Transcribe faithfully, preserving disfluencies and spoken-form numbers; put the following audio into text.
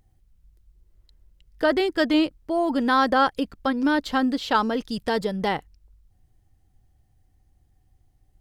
कदें कदें भोग नांऽ दा इक पं'जमां छंद शामल कीता जंदा ऐ।